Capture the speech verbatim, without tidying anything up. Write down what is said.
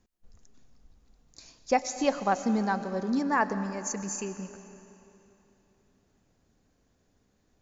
Я всех вас имена говорю, не надо менять собеседник.